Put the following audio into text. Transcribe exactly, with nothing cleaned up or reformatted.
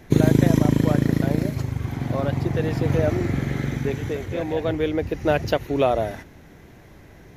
Plant है, हम आपको आज बताएंगे और अच्छी तरीके से हम देखते हैं कि बोगनविल में कितना अच्छा फूल आ रहा है।